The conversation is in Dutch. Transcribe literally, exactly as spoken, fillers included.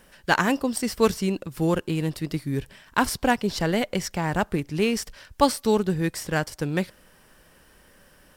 De aankomst is voorzien voor eenentwintig uur. Afspraak in Chalet S K Rapid Leest, Pastoor de Heukstraat te Mechelen.